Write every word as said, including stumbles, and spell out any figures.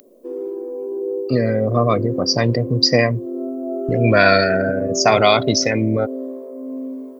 Ờ, Hoa vàng trên quả xanh tôi không xem, nhưng mà sau đó thì xem